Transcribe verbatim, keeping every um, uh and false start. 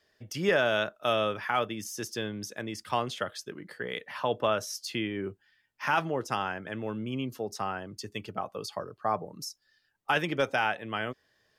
idea of how these systems and these constructs that we create help us to have more time and more meaningful time to think about those harder problems. I think about that in my own